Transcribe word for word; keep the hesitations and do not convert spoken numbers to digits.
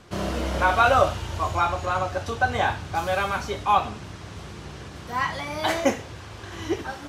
Kenapa lo? Kok kelamat-kelamat kecutan ya? Kamera masih on. Enggak, Le.